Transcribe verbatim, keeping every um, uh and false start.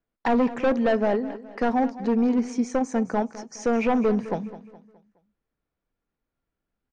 Allée Claude Laval, quarante-deux mille six cent cinquante Saint-Jean-Bonnefond